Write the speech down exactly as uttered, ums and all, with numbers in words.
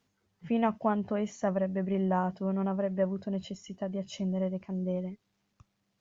Fino a quanto essa avrebbe brillato, non avrebbe avuto necessità di accendere le candele.